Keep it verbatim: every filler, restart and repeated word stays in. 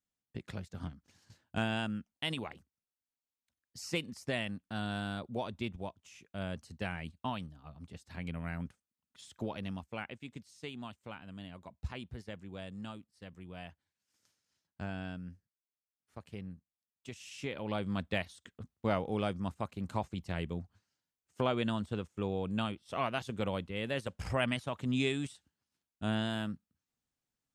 bit close to home. Um, anyway, since then, uh, what I did watch uh, today, I know, I'm just hanging around, squatting in my flat. If you could see my flat in a minute, I've got papers everywhere, notes everywhere, um, fucking just shit all over my desk, well, all over my fucking coffee table, flowing onto the floor, notes. Oh, that's a good idea. There's a premise I can use. Um,